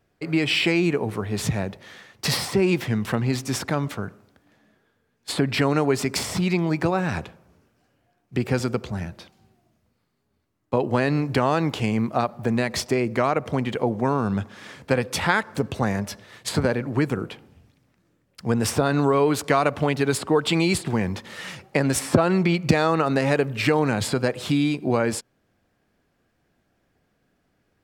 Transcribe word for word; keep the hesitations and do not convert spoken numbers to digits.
might be a shade over his head to save him from his discomfort. So Jonah was exceedingly glad because of the plant. But when dawn came up the next day, God appointed a worm that attacked the plant so that it withered. When the sun rose, God appointed a scorching east wind, and the sun beat down on the head of Jonah so that he was